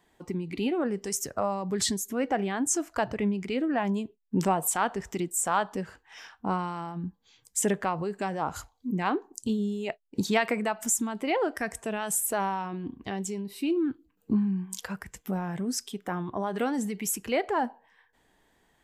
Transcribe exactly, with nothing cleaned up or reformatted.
эмигрировали, то есть э, большинство итальянцев, которые эмигрировали, они в двадцатых, тридцатых, э, сороковых годах, да, и я когда посмотрела как-то раз э, один фильм, как это по-русски, там, «Ladrones de bicicleta»,